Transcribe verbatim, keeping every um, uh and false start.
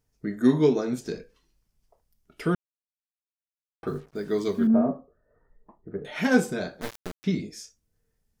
We Google Lensed it. Turn that goes over mm-hmm. top. If it has that piece,